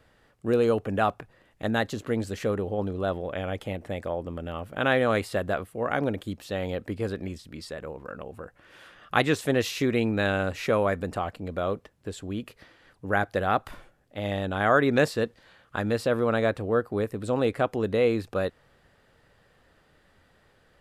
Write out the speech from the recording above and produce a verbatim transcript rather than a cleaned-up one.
really opened up, and that just brings the show to a whole new level, and I can't thank all of them enough. And I know I said that before. I'm going to keep saying it because it needs to be said over and over. I just finished shooting the show I've been talking about this week, wrapped it up, and I already miss it. I miss everyone I got to work with. It was only a couple of days, but